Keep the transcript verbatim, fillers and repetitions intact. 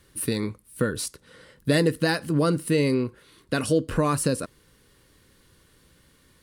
thing first. Then if that one thing, that whole process